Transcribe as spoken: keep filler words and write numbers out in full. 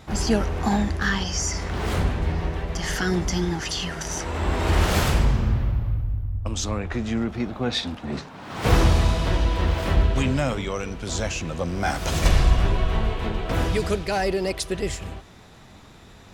With your own eyes, the fountain of youth. I'm sorry, could you repeat the question, please? We know you're in possession of a map. You could guide an expedition.